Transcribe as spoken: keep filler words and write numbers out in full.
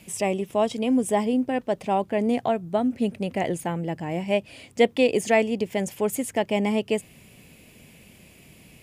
Israeli फौज ने मुजाहिरीन पर पथराव करने और बम फेंकने का इल्ज़ाम लगाया है, जबकि इजरायली डिफेंस फोर्सेस का कहना है कि